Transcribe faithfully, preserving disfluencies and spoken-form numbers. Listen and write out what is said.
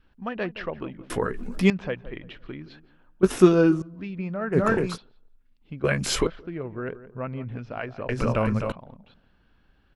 Might I trouble you for it? The inside page, please. With the leading articles. He glanced swiftly over it, running his eyes up and down the columns.